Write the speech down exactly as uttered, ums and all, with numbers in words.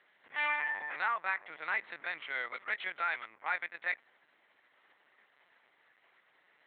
And now back to tonight's adventure with Richard Diamond, private detective.